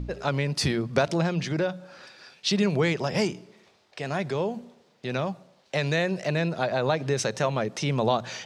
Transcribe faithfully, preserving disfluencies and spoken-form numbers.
I mean, to Bethlehem, Judah. She didn't wait like, hey, can I go? You know? And then, and then I, I like this. I tell my team a lot.